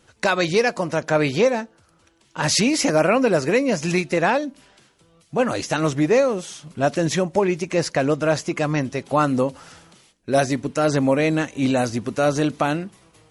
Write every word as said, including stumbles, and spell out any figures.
cabellera contra cabellera. Así se agarraron de las greñas, literal. Bueno, ahí están los videos. La tensión política escaló drásticamente cuando las diputadas de Morena y las diputadas del P A N